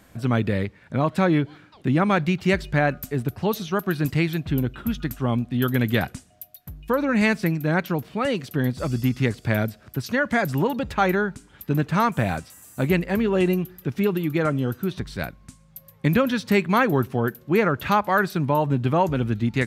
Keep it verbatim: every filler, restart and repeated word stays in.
in my day, and I'll tell you, the Yamaha D T X pad is the closest representation to an acoustic drum that you're going to get. Further enhancing the natural playing experience of the D T X pads, the snare pad's a little bit tighter than the tom pads, again emulating the feel that you get on your acoustic set. And don't just take my word for it, we had our top artists involved in the development of the D T X